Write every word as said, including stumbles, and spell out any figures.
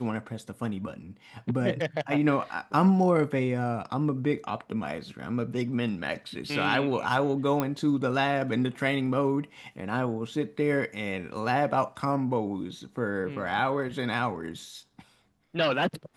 want to press the funny button. But I, you know, I, I'm more of a uh, I'm a big optimizer. I'm a big min-maxer. So mm. I will I will go into the lab in the training mode, and I will sit there and lab out combos for mm. for hours and hours. No, that's